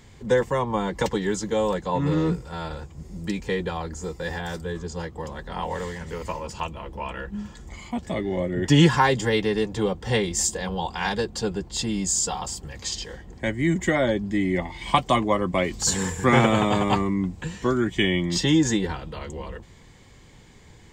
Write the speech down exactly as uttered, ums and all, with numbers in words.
They're from a couple years ago, like all mm-hmm. the uh, B K dogs that they had. They just like were like, oh, what are we gonna do with all this hot dog water? Hot dog water. Dehydrate it into a paste, and we'll add it to the cheese sauce mixture. Have you tried the hot dog water bites from Burger King? Cheesy hot dog water.